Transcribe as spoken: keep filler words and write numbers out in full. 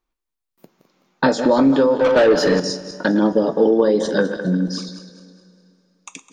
As one door closes, another always opens.